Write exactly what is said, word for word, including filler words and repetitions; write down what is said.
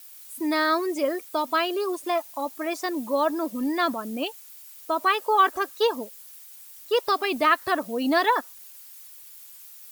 स्नाउन्जेल, तपाईँले उसलाई अपरेसन गर्नुहुन्न भन्ने तपाईँको अर्थ के हो? के तपाईँ डाक्टर होइन र?